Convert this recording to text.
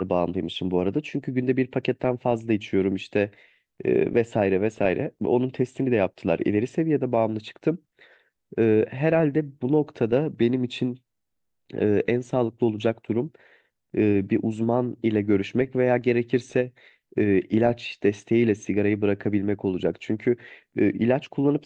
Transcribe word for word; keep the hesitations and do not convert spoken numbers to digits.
bağımlıymışım bu arada. Çünkü günde bir paketten fazla içiyorum işte e, vesaire vesaire. Ve onun testini de yaptılar. İleri seviyede bağımlı çıktım. E, herhalde bu noktada benim için e, en sağlıklı olacak durum e, bir uzman ile görüşmek veya gerekirse e, ilaç desteğiyle sigarayı bırakabilmek olacak. Çünkü e, ilaç kullanıp